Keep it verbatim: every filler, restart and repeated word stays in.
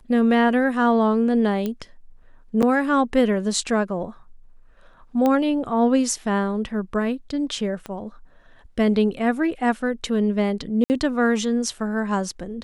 no matter how long the night, nor how bitter the struggle. Morning always found her bright and cheerful, bending every effort to invent new diversions for her husband.